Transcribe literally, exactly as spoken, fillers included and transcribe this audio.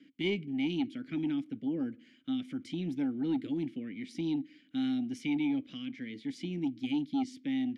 big names are coming off the board uh, for teams that are really going for it. You're seeing um, the San Diego Padres. You're seeing the Yankees spend